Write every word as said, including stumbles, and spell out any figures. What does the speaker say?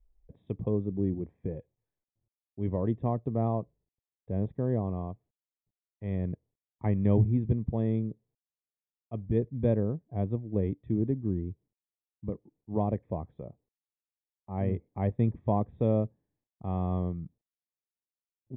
supposedly would fit. We've already talked about Denis Gurianov, and I know he's been playing a bit better as of late to a degree, but Radek Faksa. I I think Faksa, um,